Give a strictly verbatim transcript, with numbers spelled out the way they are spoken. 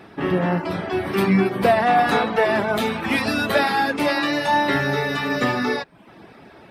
You bow down, you bow down.